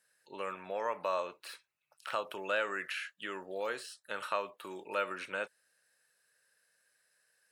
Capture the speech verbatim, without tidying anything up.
learn more about how to leverage your voice and how to leverage net